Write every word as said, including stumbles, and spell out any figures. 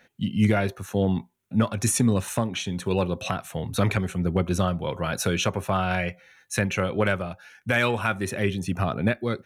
you guys perform not a dissimilar function to a lot of the platforms. I'm coming from the web design world, right? So Shopify, Centra, whatever, they all have this agency partner network.